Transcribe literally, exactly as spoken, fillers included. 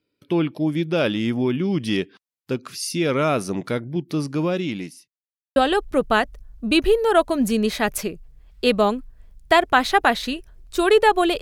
только увидали его люди, так все разом как будто сговорились. জলপ্রপাত বিভিন্ন রকম জিনিস আছে এবং তার পাশাপাশি চড়িদা বলে